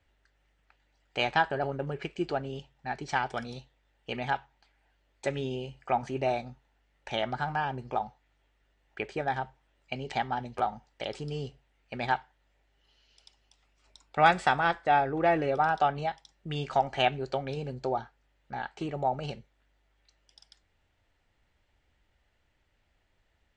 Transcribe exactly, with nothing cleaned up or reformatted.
แต่ถ้าเกิดเราดับเบิลคลิกที่ตัวนี้นะที่ชาตัวนี้เห็นไหมครับจะมีกล่องสีแดงแถมมาข้างหน้าหนึ่งกล่องเปรียบเทียบนะครับอันนี้แถมมาหนึ่งกล่องแต่ที่นี่เห็นไหมครับเพราะฉะนั้นสามารถจะรู้ได้เลยว่าตอนนี้มีของแถมอยู่ตรงนี้หนึ่งตัวนะที่เรามองไม่เห็น